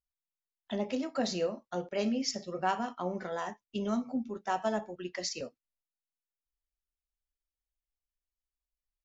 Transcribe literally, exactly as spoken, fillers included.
En aquella ocasió, el premi s'atorgava a un relat i no en comportava la publicació.